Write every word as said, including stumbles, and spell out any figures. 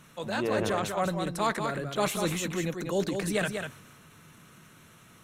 Oh, that's yeah. why Josh wanted me to talk about it. Josh was like, you should bring up the Goldie, because he had a